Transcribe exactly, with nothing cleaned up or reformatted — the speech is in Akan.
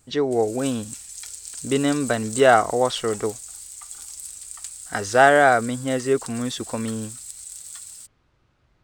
gye wɔ wɛn bi ne mban bi a ɔwɔ soro do. Azara a mehia dze ekum nsukɔm yi